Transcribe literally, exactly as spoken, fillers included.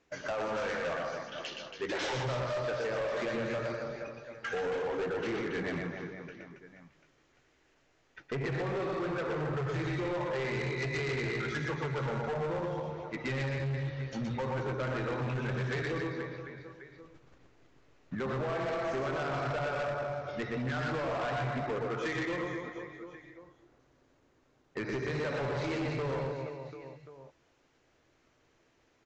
cada una de las, de las cosas, ya sea orgánicas o, o de los ríos que tenemos. Este fondo cuenta con un proyecto, eh, este proyecto cuenta con fondos que tienen un importe total de dos millones de pesos, lo cual se van a estar destinando a este tipo de proyectos. El setenta por ciento